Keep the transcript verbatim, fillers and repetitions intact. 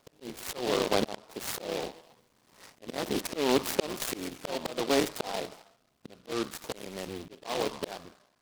every sower went out to sow, and as he sowed, some seed fell by the wayside. The birds came and devoured them.